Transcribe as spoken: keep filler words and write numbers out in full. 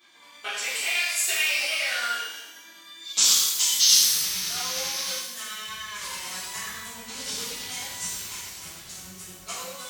But you can't stay here. Golden night, golden